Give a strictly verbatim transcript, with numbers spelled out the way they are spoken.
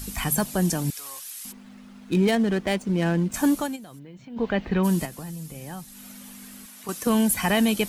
다섯 번 정도. 일 년으로 따지면 천 건이 넘는 신고가 들어온다고 하는데요. 보통 사람에게